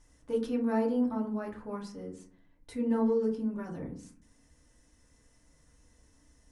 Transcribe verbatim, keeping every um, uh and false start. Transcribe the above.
They came riding on white horses, two noble-looking brothers.